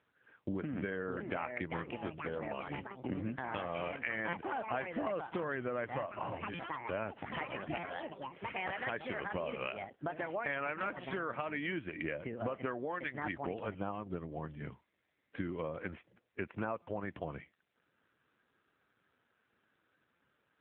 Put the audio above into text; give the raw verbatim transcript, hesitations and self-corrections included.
with mm-hmm. their documents and their money. Mm-hmm. Uh, and I saw a story that I thought, oh, that's I should have thought of that. But and I'm not sure how to use it yet, but they're warning people, and now I'm going to warn you. To uh, it's, it's now twenty twenty.